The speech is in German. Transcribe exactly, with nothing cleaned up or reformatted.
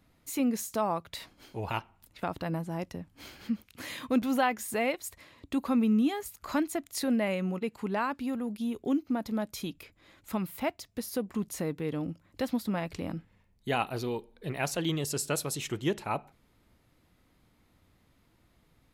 ein bisschen gestalkt. Oha. Ich war auf deiner Seite. Und du sagst selbst, du kombinierst konzeptionell Molekularbiologie und Mathematik. Vom Fett bis zur Blutzellbildung. Das musst du mal erklären. Ja, also in erster Linie ist es das, was ich studiert habe.